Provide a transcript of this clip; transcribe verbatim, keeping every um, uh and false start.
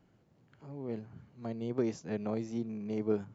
oh well my neighbour is a noisy neighbour